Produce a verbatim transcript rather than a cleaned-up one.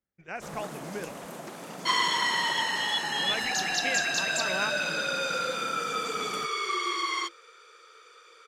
That's called the middle. When I get the hint, I kind of laugh.